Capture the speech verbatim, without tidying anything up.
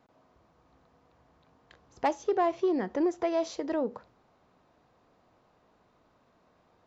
спасибо афина ты настоящий друг